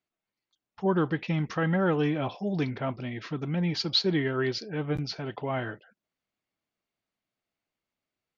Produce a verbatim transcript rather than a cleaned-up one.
Porter became primarily a holding company for the many subsidiaries Evans had acquired.